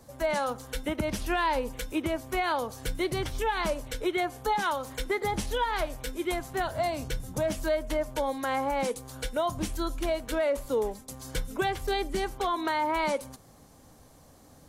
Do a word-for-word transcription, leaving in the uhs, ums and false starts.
Fail, did they try? If they fail, did they try? If they fail, did they try? If they fail, hey, grace right there for my head. No be two K grace, oh. Grace right there for my head.